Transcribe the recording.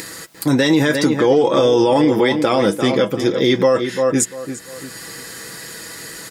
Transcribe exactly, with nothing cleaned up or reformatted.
And then you have then to you go have to a long way down, I think, up until A bar. Is